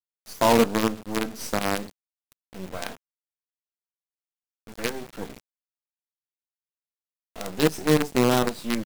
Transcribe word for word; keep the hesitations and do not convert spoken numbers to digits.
solid rosewood side and wax. Very pretty. Uh, this is the loudest you